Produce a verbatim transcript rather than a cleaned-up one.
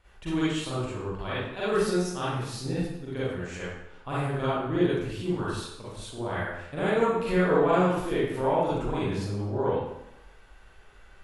To which Sancho replied, "Ever since I have sniffed the governorship, I have got rid of the humors of a squire, and I don't care a wild fig for all the duennas in the world."